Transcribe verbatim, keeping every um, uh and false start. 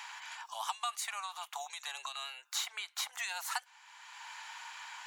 어, 한방 치료로도 도움이 되는 거는 침이 침 중에서 산